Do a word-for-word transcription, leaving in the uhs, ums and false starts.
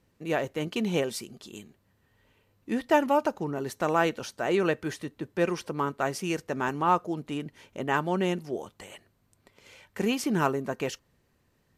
ja etenkin Helsinkiin. Yhtään valtakunnallista laitosta ei ole pystytty perustamaan tai siirtämään maakuntiin enää moneen vuoteen. Kriisinhallintakeskus